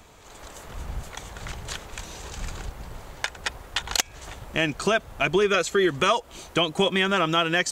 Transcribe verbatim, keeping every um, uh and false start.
And clip, I believe that's for your belt. Don't quote me on that, I'm not an expert.